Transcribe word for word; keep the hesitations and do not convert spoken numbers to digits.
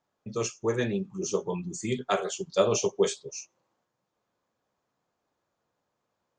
Estos pueden incluso conducir a resultados opuestos.